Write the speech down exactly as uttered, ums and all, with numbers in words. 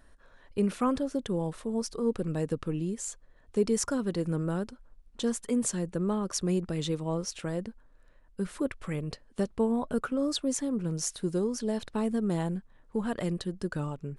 In front of the door forced open by the police, they discovered in the mud, just inside the marks made by Gevrol's tread, a footprint that bore a close resemblance to those left by the man who had entered the garden.